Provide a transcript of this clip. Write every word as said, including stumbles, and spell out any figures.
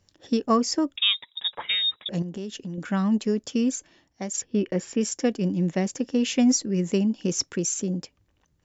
He also engaged in ground duties as he assisted in investigations within his precinct.